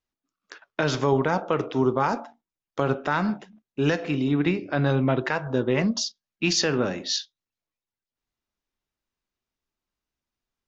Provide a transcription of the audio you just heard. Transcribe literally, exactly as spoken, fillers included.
Es veurà pertorbat, per tant, l'equilibri en el mercat de béns i serveis.